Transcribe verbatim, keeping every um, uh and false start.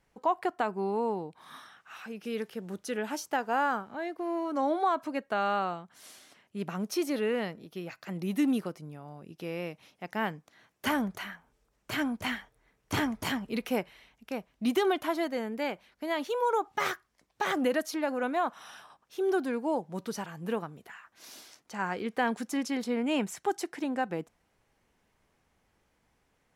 꺾였다고. 아, 이게 이렇게 못질을 하시다가 아이고 너무 아프겠다. 이 망치질은 이게 약간 리듬이거든요. 이게 약간 탕탕 탕탕 탕탕 이렇게 이렇게 리듬을 타셔야 되는데 그냥 힘으로 빡빡 내려치려고 그러면 힘도 들고 못도 잘 안 들어갑니다. 자, 일단 구칠칠칠 님 스포츠 크림과 매